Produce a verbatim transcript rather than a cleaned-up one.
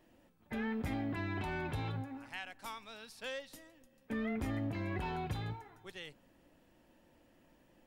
I had a conversation with a